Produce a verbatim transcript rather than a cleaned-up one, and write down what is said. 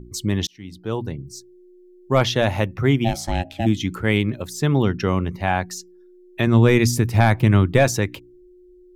Ministries buildings. Russia had previously accused Ukraine of similar drone attacks, and the latest attack in Odessa